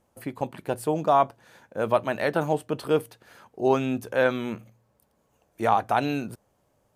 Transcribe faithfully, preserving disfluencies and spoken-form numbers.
viel Komplikation gab, äh, was mein Elternhaus betrifft. Und ähm, ja, dann